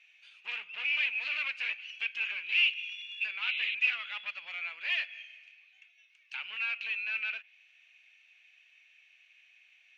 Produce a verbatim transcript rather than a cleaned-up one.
ஒரு பொம்மை முதலமைச்சரை பெற்றிருக்கிற நீ இந்த நாட்டை இந்தியாவை காப்பாற்ற போறாரு அவரு. தமிழ்நாட்டில் என்ன நடக்கும்?